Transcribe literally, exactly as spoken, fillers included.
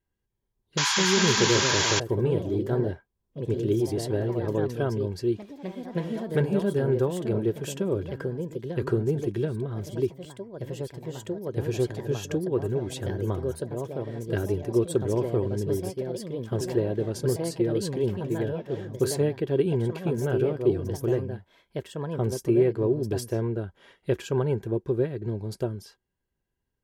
Jag säger inte detta för att få medlidande. Mitt liv i Sverige har varit framgångsrikt. Men hela den dagen blev förstörd. Jag kunde inte glömma hans blick. Jag försökte förstå, jag försökte förstå den okände mannen. Det hade inte gått så bra för honom i livet. Hans kläder var smutsiga och skrynkliga. Och säkert hade ingen kvinna rört vid honom på länge. Hans steg var obestämda eftersom han inte var på väg någonstans.